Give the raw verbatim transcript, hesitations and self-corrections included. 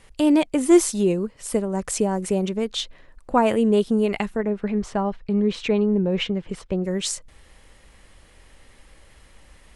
"Anna, is this you?" said Alexey Alexandrovitch, quietly making an effort over himself and restraining the motion of his fingers.